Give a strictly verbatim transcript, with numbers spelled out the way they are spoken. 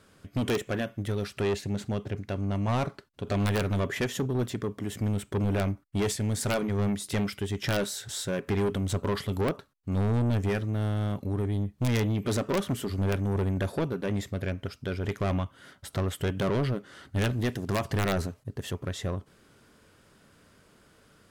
Ну, то есть, понятное дело, что если мы смотрим там на март, то там, наверное, вообще все было типа плюс-минус по нулям. Если мы сравниваем с тем, что сейчас, с периодом за прошлый год, ну, наверное, уровень... Ну, я не по запросам сужу, наверное, уровень дохода, да, несмотря на то, что даже реклама стала стоить дороже, наверное, где-то в два-три раза это все просело.